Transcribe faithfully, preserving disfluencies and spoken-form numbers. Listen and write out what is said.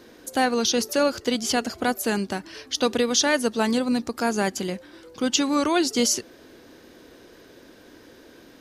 составила шесть целых три десятых процента, что превышает запланированные показатели. Ключевую роль здесь